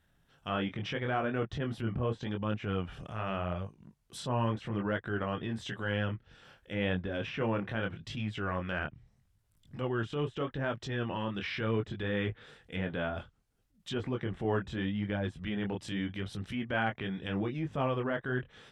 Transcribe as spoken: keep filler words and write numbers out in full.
Uh, you can check it out. I know Tim's been posting a bunch of uh, songs from the record on Instagram and uh, showing kind of a teaser on that. But we're so stoked to have Tim on the show today, and uh, just looking forward to you guys being able to give some feedback and, and what you thought of the record.